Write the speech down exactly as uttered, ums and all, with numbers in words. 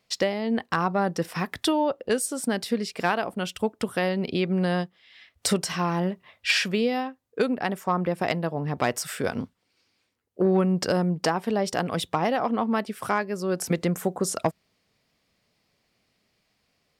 stellen. Aber de facto ist es natürlich gerade auf einer strukturellen Ebene total schwer, irgendeine Form der Veränderung herbeizuführen. Und ähm, da vielleicht an euch beide auch nochmal die Frage, so jetzt mit dem Fokus auf